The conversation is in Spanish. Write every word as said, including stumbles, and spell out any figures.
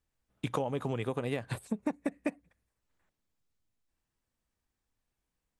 ¿Y cómo me comunico con ella?